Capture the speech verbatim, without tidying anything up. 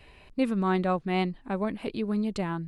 Never mind, old man, I won't hit you when you're down.